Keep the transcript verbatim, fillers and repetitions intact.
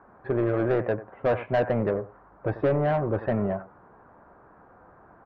related Flush Nightingale, Bosenia, Bosenia.